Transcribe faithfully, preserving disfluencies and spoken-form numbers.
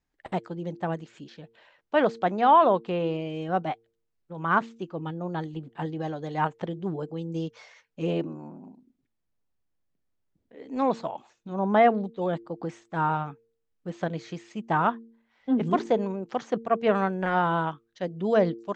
Ecco, diventava difficile. Poi lo spagnolo che vabbè, lo mastico, ma non al li al livello delle altre due, quindi, ehm ehm, non lo so, non ho mai avuto, ecco, questa questa necessità e Mh-mh. forse non forse proprio non cioè due il for